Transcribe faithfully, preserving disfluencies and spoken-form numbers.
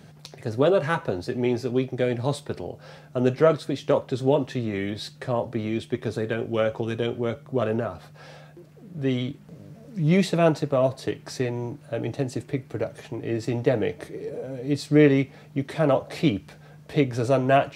Because when that happens, it means that we can go into hospital and the drugs which doctors want to use can't be used because they don't work or they don't work well enough. The use of antibiotics in um, intensive pig production is endemic. Uh, it's really, you cannot keep pigs as unnatural